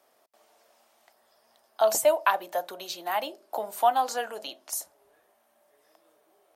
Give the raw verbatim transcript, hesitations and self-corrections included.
El seu hàbitat originari confon els erudits.